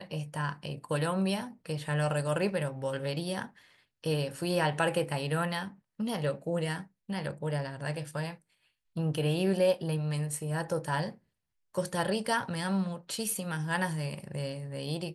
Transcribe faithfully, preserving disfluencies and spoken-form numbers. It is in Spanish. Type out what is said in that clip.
está eh, Colombia, que ya lo recorrí, pero volvería. Eh, fui al Parque Tayrona, una locura, una locura, la verdad que fue increíble, la inmensidad total. Costa Rica me dan muchísimas ganas de, de- de ir